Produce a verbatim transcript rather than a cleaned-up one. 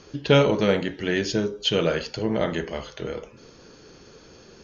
Gitter oder ein Gebläse zur Erleichterung angebracht werden.